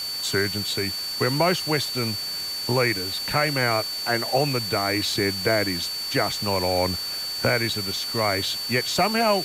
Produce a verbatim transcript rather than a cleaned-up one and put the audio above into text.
insurgency, where most Western leaders came out and on the day said that is just not on, that is a disgrace. Yet somehow